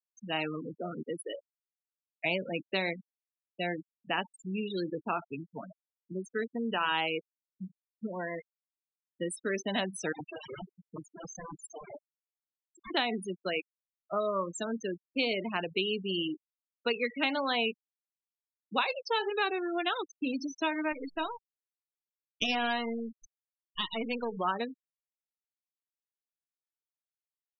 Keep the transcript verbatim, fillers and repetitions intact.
today when we go and visit, right? Like they're, they're, that's usually the talking point. This person died, or this person had surgery. Sometimes it's like, oh, so-and-so's kid had a baby, but you're kind of like, why are you talking about everyone else? Can you just talk about yourself? And I think a lot of